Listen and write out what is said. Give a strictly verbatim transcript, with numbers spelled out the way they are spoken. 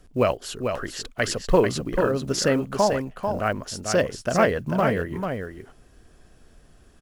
Well, sir well, priest, I suppose, I suppose we are of the same calling, and I must and say I must that I admire, that I admire you. you.